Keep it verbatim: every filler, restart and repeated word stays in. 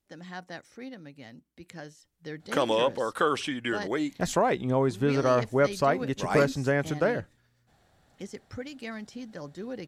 them have that freedom again because they're dangerous. Come up or curse you during but the week. That's right. You can always visit really, our website and get your right. questions answered and there. Is it pretty guaranteed they'll do it